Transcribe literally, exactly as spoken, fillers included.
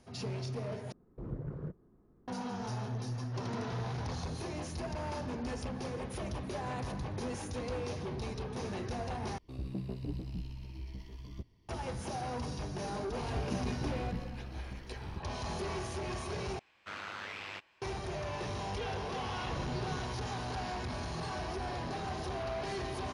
change their this time, and there's no way to take it back. Mistake, you need to win another half. Fight so, now what can you get? This is me.